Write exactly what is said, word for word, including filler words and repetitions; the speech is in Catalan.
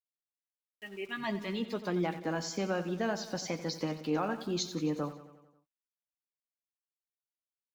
També va mantenir tot al llarg de la seva vida les facetes d'arqueòleg i historiador.